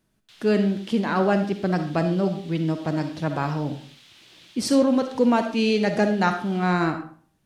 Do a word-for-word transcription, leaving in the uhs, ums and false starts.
ken kinaawan ti panagbannog wenno panagtrabaho. Isurumat ko mati naganak nga